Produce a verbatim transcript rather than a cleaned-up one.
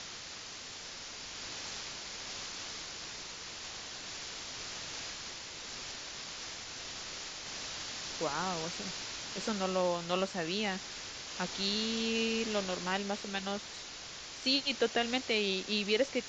Wow, eso, eso no lo, no lo sabía. Aquí lo normal más o menos, sí, totalmente. Y, y vieras que